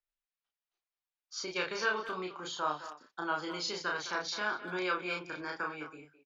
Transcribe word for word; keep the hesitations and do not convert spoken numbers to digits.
Si hi hagués hagut un Microsoft en els inicis de la xarxa, no hi hauria internet avui dia.